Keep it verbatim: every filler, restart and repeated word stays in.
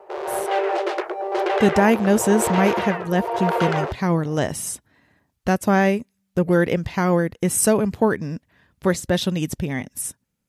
The diagnosis might have left you feeling powerless. That's why the word empowered is so important for special needs parents.